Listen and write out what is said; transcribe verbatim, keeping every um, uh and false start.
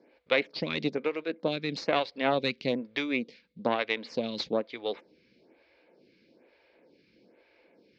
They've tried it a little bit by themselves. Now they can do it by themselves. What you will